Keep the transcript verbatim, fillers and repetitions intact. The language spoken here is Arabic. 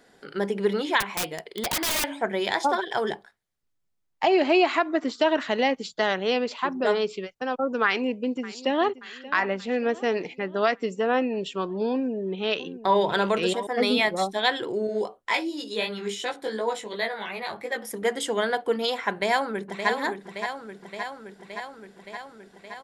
ما تجبرنيش على حاجة، لا انا ليا الحرية اه اشتغل او لا. ايوه، هي حابه تشتغل خليها تشتغل، هي مش حابه بالظبط. ماشي. بس انا برضو مع ان البنت تشتغل، علشان مثلا احنا دلوقتي في زمن مش مضمون نهائي. اه انا برضو يعني شايفة ان لازم هي تبقى تشتغل، واي يعني مش شرط اللي هو شغلانة معينة او كده، بس بجد شغلانة تكون هي حباها ومرتاحة لها.